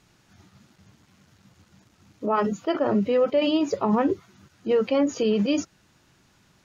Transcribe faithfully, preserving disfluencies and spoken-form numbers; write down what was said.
Once the computer is on, you can see this